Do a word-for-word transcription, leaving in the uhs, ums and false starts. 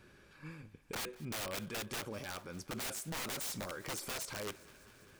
It, no, it, it definitely happens, but that's no, that's smart because Fest Hype